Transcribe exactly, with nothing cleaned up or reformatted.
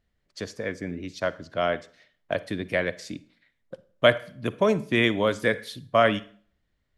just as in the Hitchhiker's Guide uh, to the Galaxy. But the point there was that by